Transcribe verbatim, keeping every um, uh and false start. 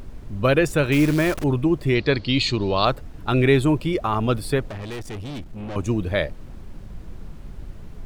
برصغیر میں اردو تھیٹر کی شروعات انگریزوں کی آمد سے پہلے سے ہی موجود ہے۔